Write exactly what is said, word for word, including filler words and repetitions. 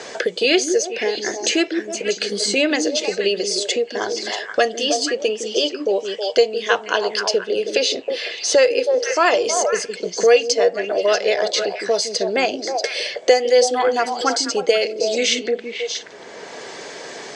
produce this pen at two pounds and the consumers actually believe it's two pounds, when these two things equal, then you have allocatively efficient. So if price is greater than what it actually costs to make, then there's not enough quantity there. You should be